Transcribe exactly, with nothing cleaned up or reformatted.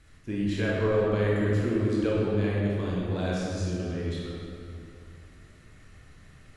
The chaparral banker threw his double magnifying glasses in amazement.